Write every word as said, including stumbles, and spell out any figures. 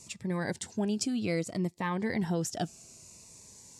entrepreneur of twenty-two years and the founder and host of